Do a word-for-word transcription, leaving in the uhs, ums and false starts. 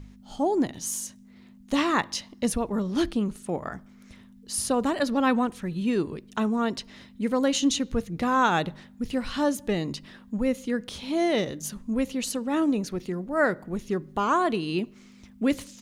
wholeness. That is what we're looking for. So that is what I want for you. I want your relationship with God, with your husband, with your kids, with your surroundings, with your work, with your body, with